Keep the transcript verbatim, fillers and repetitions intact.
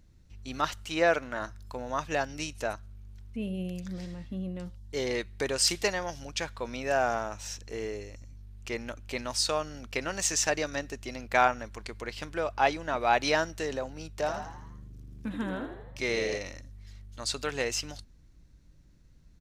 y más tierna, como más blandita. Sí, me imagino. Eh, pero sí tenemos muchas comidas eh, que no, que no son, que no necesariamente tienen carne, porque por ejemplo hay una variante de la humita Ajá. que nosotros le decimos